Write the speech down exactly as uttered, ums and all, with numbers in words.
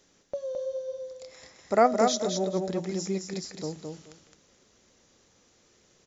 правда что бога приблизили к кресту?